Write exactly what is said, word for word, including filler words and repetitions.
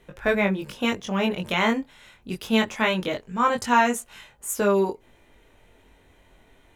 A program you can't join again, you can't try and get monetized. So